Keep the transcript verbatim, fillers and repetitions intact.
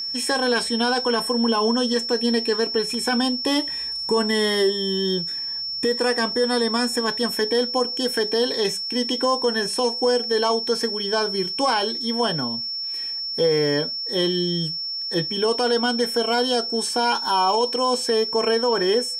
Noticia relacionada con la Fórmula uno, y esta tiene que ver precisamente con el tetracampeón alemán Sebastián Vettel, porque Vettel es crítico con el software de la autoseguridad virtual. Y bueno, eh, el, el piloto alemán de Ferrari acusa a otros eh, corredores